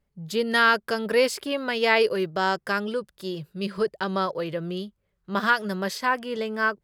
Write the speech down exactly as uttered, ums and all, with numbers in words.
ꯖꯤꯟꯅꯥꯍ ꯀꯪꯒ꯭ꯔꯦꯁꯀꯤ ꯃꯌꯥꯏ ꯑꯣꯏꯕ ꯀꯥꯡꯂꯨꯞꯀꯤ ꯃꯤꯍꯨꯠ ꯑꯃ ꯑꯣꯏꯔꯝꯃꯤ, ꯃꯍꯥꯛꯅ ꯃꯁꯥꯒꯤ ꯂꯩꯉꯥꯛ